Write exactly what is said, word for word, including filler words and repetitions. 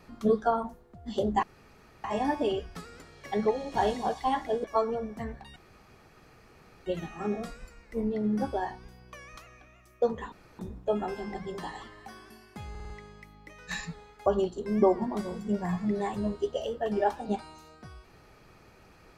nuôi con. Hiện tại thì anh cũng phải hỏi khác thử con Nhung ăn về nọ nữa, nên Nhung rất là tôn trọng tôn trọng trong hiện tại. Có nhiều chuyện buồn lắm mọi người, nhưng mà hôm nay Nhung chỉ kể bao nhiêu đó thôi nha.